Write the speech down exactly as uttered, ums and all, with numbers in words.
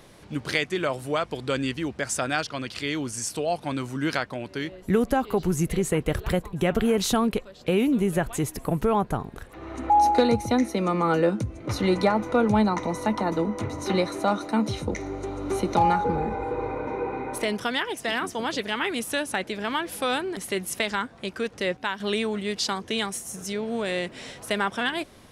nous prêter leur voix pour donner vie aux personnages qu'on a créés, aux histoires qu'on a voulu raconter. L'auteur-compositrice-interprète Gabrielle Shank est une des artistes qu'on peut entendre. Tu collectionnes ces moments-là, tu les gardes pas loin dans ton sac à dos, puis tu les ressors quand il faut. C'est ton armure. C'était une première expérience pour moi, j'ai vraiment aimé ça. Ça a été vraiment le fun. C'était différent. Écoute, parler au lieu de chanter en studio, euh, c'était ma première